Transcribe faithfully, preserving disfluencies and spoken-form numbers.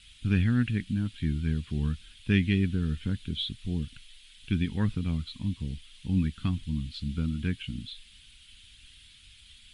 To the heretic nephew, therefore, they gave their effective support. To the orthodox uncle, only compliments and benedictions.